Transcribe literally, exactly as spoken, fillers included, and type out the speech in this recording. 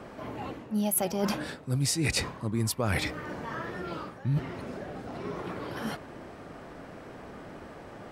Yes, I did. Let me see it. I'll be inspired. Hmm?